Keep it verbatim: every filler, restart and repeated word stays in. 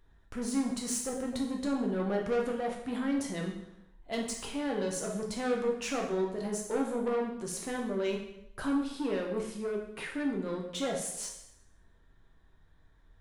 presumed to step into the domino my brother left behind him, and careless of the terrible trouble that has overwhelmed this family, come here with your criminal jests.